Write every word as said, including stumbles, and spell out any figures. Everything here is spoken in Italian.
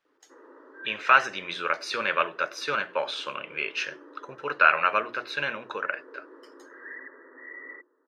In fase di misurazione e valutazione possono, invece, comportare una valutazione non corretta.